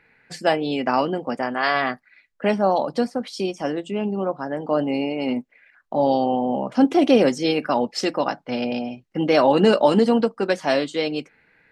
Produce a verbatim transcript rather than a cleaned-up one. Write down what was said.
수단이 나오는 거잖아. 그래서 어쩔 수 없이 자율주행으로 가는 거는 어, 선택의 여지가 없을 것 같아. 근데 어느 어느 정도 급의 자율주행이